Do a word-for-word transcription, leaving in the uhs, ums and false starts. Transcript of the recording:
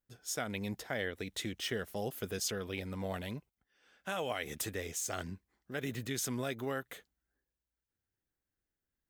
sounding entirely too cheerful for this early in the morning. "How are you today, son? Ready to do some legwork?"